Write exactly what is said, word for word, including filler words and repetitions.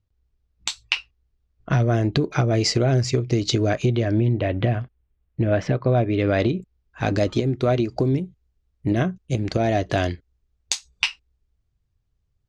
Abantu abaisirwe ahansi y'obuteeki bwa Idi Amin Dada nibabaasa kuba babaire bari hagati y'emitwaro ikumi na emitwaro ataano.